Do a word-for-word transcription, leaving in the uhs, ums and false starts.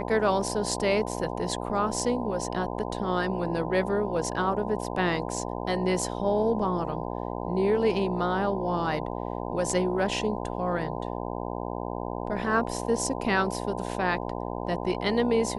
record also states that this crossing was at the time when the river was out of its banks, and this whole bottom, nearly a mile wide, was a rushing torrent. Perhaps this accounts for the fact that the enemies